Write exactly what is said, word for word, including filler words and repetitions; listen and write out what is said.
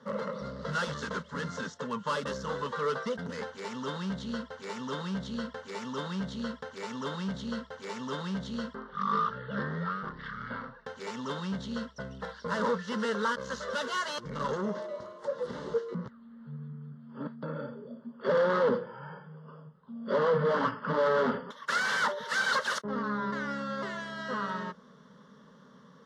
Nice of the princess to invite us over for a picnic, eh, Luigi? Eh, Luigi? Eh, Luigi? Eh, Luigi? Eh, Luigi? Eh, Luigi? I hope she made lots of spaghetti. No.